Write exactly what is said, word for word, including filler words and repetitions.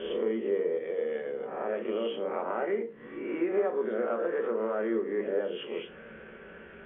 και ανακοινώσει να πάρει ήδη από τις δεκαπέντε Φεβρουαρίου δύο χιλιάδες είκοσι.